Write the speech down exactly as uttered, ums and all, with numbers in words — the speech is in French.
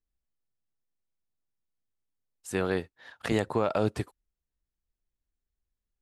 C'est vrai. Après, il y a quoi? Ah, t'es-